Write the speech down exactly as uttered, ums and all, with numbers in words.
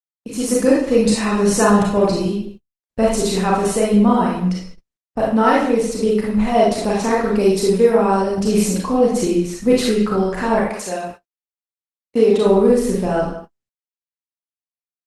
It is a good thing to have a sound body, better to have the same mind, but neither is to be compared to that aggregate of virile and decent qualities which we call character. Theodore Roosevelt.